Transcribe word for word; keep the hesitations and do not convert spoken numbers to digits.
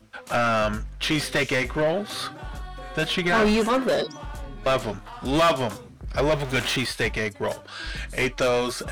um, cheesesteak egg rolls that she got. Oh, you love it. Love them. Love them. I love a good cheesesteak egg roll. Ate those.